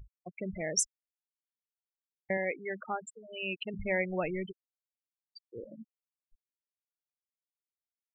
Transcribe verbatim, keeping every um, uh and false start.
of comparison. Where you're constantly comparing what you're doing.